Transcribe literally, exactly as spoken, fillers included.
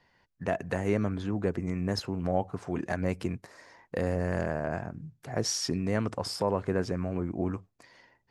لا، ده هي ممزوجة بين الناس والمواقف والأماكن. أه تحس إن هي متأصلة كده زي ما هما بيقولوا.